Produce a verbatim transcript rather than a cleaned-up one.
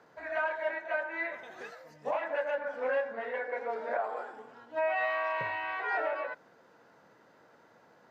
सुरेश भैया के